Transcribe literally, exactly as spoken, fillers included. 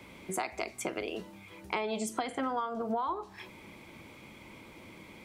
insect activity. And you just place them along the wall.